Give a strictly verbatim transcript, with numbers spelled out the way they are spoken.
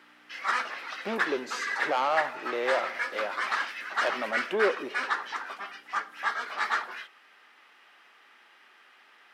Bibelens klare lære er, at når man dør i